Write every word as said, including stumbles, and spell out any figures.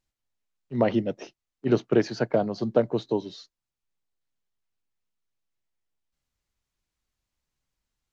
Imagínate. Y los precios acá no son tan costosos.